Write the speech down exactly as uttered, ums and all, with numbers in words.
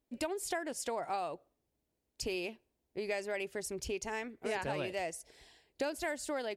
don't start a store. Oh, tea. Are you guys ready for some tea time? I'm yeah. going to tell you this. Don't start a store like